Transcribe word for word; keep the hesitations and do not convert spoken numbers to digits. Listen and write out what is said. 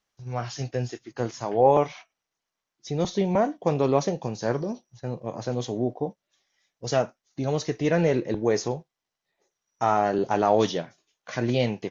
más se intensifica el sabor. Si no estoy mal, cuando lo hacen con cerdo, hacen, hacen osobuco, o sea, digamos que tiran el, el hueso al- a la olla caliente,